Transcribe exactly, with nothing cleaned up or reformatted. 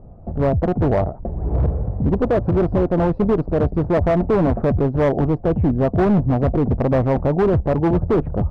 два тротуара. Депутат Северсовета Новосибирска Ростислав Антонов призвал ужесточить закон о запрете продажи алкоголя в торговых точках.